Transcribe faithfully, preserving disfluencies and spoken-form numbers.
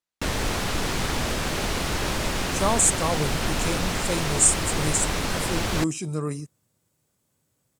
Charles Darwin became famous for his evolutionary